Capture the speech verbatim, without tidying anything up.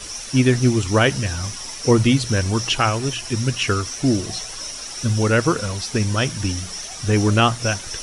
Either he was right now, or these men were childish, immature fools, and whatever else they might be, they were not that.